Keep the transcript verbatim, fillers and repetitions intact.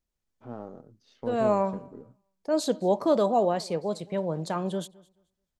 啊，说对真的选啊，这个，当时博客的话，我还写过几篇文章，就是